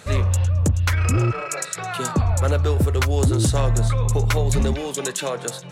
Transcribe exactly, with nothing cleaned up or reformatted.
Yeah, man, I built for the wars and sagas. Put holes in the walls when they charge us.